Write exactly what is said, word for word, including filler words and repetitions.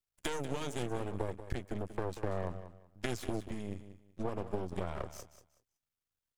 there was a running back picked in the first round, this will be one of those guys.